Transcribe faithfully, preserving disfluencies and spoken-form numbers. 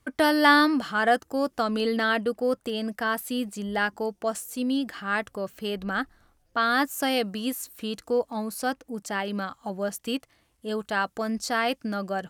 कोर्टल्लाम भारतको तमिलनाडुको तेन्कासी जिल्लाको पश्चिमी घाटको फेदमा पाँच सय बिस फिटको औसत उचाइमा अवस्थित एउटा पञ्चायत नगर हो।